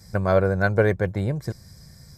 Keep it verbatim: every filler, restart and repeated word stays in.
அவரது நண்பரை பற்றியும்